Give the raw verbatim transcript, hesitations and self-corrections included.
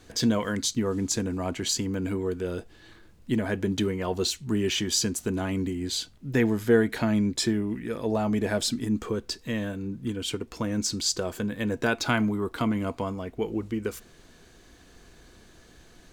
to know Ernst Jorgensen and Roger Seaman, who were the, you know, had been doing Elvis reissues since the nineties. They were very kind to allow me to have some input and, you know, sort of plan some stuff. And, and at that time we were coming up on like what would be the